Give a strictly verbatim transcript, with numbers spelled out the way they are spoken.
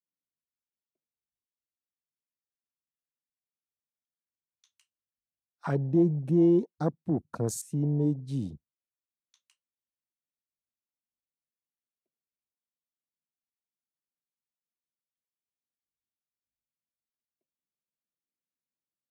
Adé gé ápù kan sí méjì.